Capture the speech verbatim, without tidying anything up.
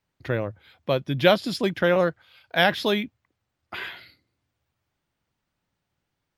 trailer. But the Justice League trailer, actually,